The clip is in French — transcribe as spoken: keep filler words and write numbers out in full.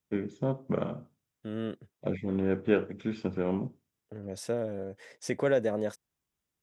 C'est ça, bah, Mmh. ah, j'en ai appris à sincèrement. Bah, ça, heu, c'est quoi la dernière